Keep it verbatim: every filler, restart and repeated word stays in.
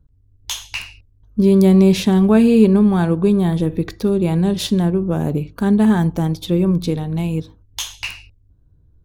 Jinja neeshangwa haihi n'omwaro gw'enyanja Victoria narishi na Lubaale kandi aha ntandikiro y'omugyera Nile.